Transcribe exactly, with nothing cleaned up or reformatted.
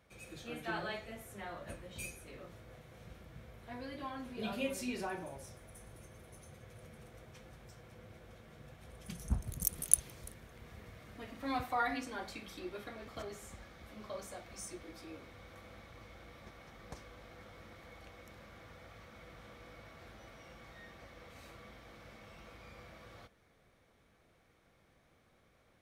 He's got like the snout of the Shih Tzu. I really don't want to be. You ugly. Can't see his eyeballs. Like from afar, he's not too cute, but from a close, from close up, he's super cute.